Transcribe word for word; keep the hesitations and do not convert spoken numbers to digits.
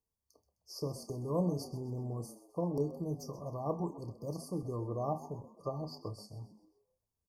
Šios kelionės minimos to laikmečio arabų ir persų geografų raštuose.